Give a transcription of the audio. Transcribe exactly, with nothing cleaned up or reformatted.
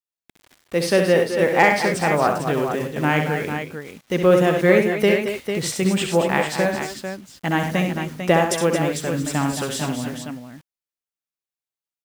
They said that their accents had a lot to do with it, and I agree. They both have very thick, distinguishable accents, and I think that's what makes them sound so similar.